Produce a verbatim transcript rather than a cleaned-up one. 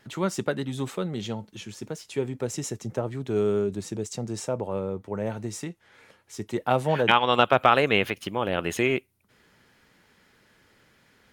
Tu vois, c'est pas des lusophones, mais j'ai ent je sais pas si tu as vu passer cette interview de de Sébastien Desabre, heu, pour la R D C. C'était avant la Ah, on n'en a pas parlé, mais effectivement, la R D C